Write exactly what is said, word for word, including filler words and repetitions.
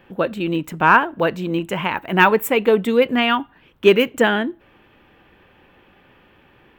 What do you need to buy? What do you need to have? And I would say go do it now. Get it done.